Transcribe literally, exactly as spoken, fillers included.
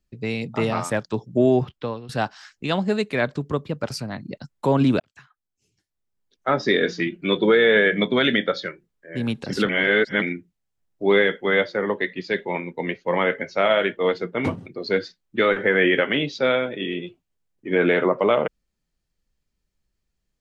de, de Ajá. hacer tus gustos, o sea, digamos que de crear tu propia personalidad con libertad, Así es, sí. No tuve, no tuve limitación. Eh, limitación. simplemente em, pude, pude hacer lo que quise con, con mi forma de pensar y todo ese tema. Entonces, yo dejé de ir a misa y, y de leer la palabra.